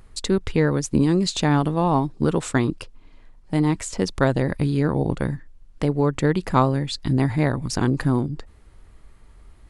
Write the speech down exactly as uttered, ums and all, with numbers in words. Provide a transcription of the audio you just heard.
to appear was the youngest child of all, little Frank, the next his brother a year older. They wore dirty collars, and their hair was uncombed.